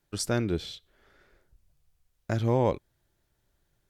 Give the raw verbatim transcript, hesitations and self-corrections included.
understand it at all.